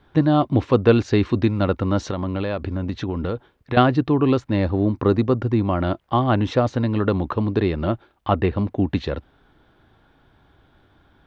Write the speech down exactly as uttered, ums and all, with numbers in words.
ലഫ്റ്റന മുഫദ്ദൽ സൈഫുദ്ദീൻ നടത്തുന്ന ശ്രമങ്ങളെ അഭിനന്ദിച്ചുകൊണ്ട് രാജ്യത്തോടുള്ള സ്നേഹവും പ്രതിബദ്ധതയുമാണ് ആ അനുശാസനങ്ങളുടെ മുഖമുദ്രയെന്ന് അദ്ദേഹം കൂട്ടിച്ചേർത്തു.